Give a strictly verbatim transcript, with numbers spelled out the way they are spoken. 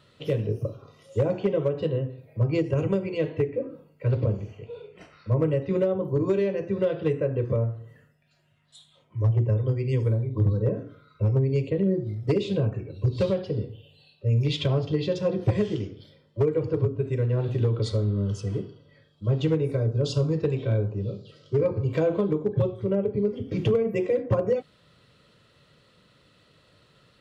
කියන්න එපා. එයා කියන වචන මගේ ධර්ම විනයත් එක්ක කලපන්න කියලා. මම නැති වුණාම ගුරුවරයා නැති වුණා කියලා හිතන්න එපා. මගේ ධර්ම විනය ඔයගලගේ ගුරුවරයා ධර්ම විනය කියන්නේ දේශනා ටික බුද්ධ වචනේ. The English translations හරි පැහැදිලි. Word of the Buddha තියෙන ඥානති ලෝක ස්වාමීන් වහන්සේගේ මජ්ක්‍ධිම නිකායේ තියෙන සම්යුත නිකායේ තියෙන ඒවා නිකායක ලොකු පොත් තුනකට පිටුවයි දෙකයි පදයක්